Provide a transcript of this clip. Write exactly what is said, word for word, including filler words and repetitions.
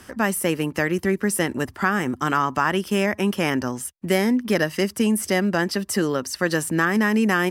by saving thirty-three percent with Prime on all body care and candles. Then get a fifteen stem bunch of tulips for just nine ninety-nine